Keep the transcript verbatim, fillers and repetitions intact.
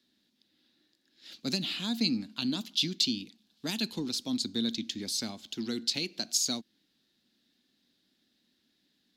But then having enough duty, radical responsibility to yourself to rotate that self